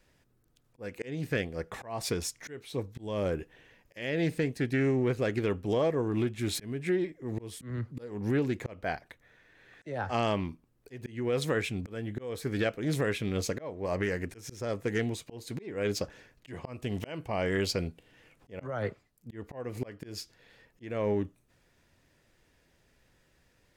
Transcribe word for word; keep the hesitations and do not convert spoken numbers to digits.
like anything, like crosses, strips of blood, anything to do with like either blood or religious imagery was mm. really cut back. Yeah. Um, in the U S version, but then you go see the Japanese version, and it's like, oh well, I mean, I guess this is how the game was supposed to be, right? It's like you're hunting vampires, and you know, right? You're part of like this, you know,